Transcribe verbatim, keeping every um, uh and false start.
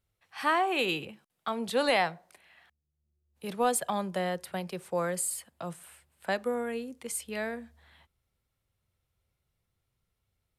Hi, I'm Julia. It was on the twenty-fourth of February this year.